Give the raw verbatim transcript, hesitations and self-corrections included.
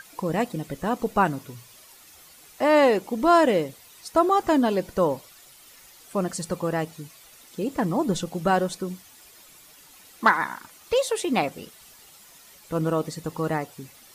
κοράκι να πετά από πάνω του. «Ε, κουμπάρε, σταμάτα ένα λεπτό», φώναξε στο κοράκι και ήταν όντως ο κουμπάρος του. «Μα τι σου συνέβη?» τον ρώτησε το κοράκι